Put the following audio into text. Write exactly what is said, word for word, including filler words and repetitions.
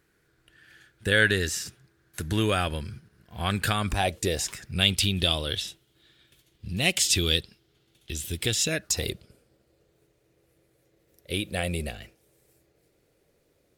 There it is. The Blue Album on compact disc, nineteen dollars. Next to it is the cassette tape, eight ninety-nine.